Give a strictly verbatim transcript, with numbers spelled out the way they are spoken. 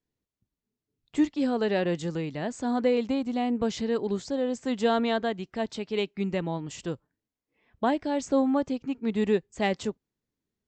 Türk İHA'ları aracılığıyla sahada elde edilen başarı uluslararası camiada dikkat çekerek gündem olmuştu. Baykar Savunma Teknik Müdürü Selçuk